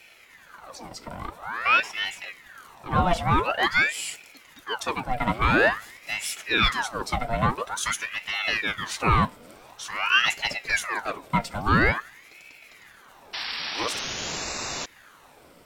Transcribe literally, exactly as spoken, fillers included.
Sounds good. And always remember that you're typically going to have, you're just not typically going to be consistent with your style. So I take it personal, but ultimately,